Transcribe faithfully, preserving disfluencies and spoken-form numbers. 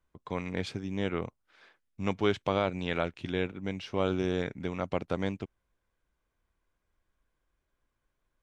con ese dinero no puedes pagar ni el alquiler mensual de, de un apartamento